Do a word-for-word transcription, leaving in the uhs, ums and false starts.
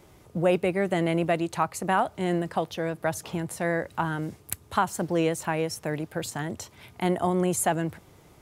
way bigger than anybody talks about in the culture of breast cancer, um, possibly as high as thirty percent, and only seven